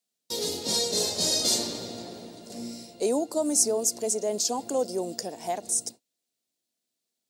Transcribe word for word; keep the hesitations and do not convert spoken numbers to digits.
E U-Kommissionspräsident Jean-Claude Juncker herzt.